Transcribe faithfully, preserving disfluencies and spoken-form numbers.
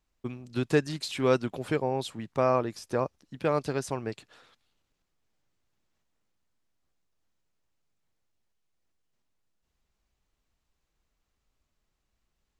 de TEDx, tu vois, de conférences où il parle, et cetera. Hyper intéressant le mec.